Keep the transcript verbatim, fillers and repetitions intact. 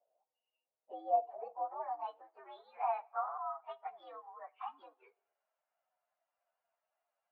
Thì thầy với cô nói là này, tôi nghĩ là có thấy có nhiều khá nhiều